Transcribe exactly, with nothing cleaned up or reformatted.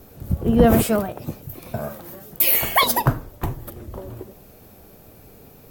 You ever show it?